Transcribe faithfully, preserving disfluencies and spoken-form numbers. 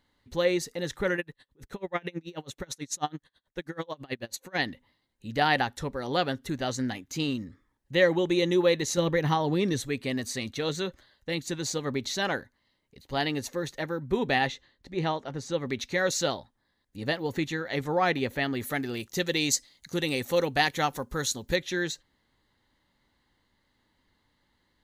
He plays and is credited with co-writing the Elvis Presley song, The Girl of My Best Friend. He died October eleventh, two thousand nineteen. There will be a new way to celebrate Halloween this weekend at Saint Joseph, thanks to the Silver Beach Center. It's planning its first ever Boo Bash to be held at the Silver Beach Carousel. The event will feature a variety of family-friendly activities, including a photo backdrop for personal pictures,